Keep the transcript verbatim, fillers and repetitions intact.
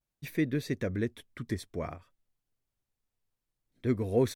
qui fait de ces tablettes tout espoir. De grosses